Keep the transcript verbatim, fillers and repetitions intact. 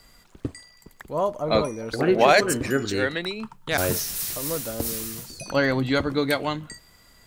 Well, I'm oh, going there. So what? What? Germany? Germany? Yeah. Nice. I'm more diamonds. Larry, would you ever go get one?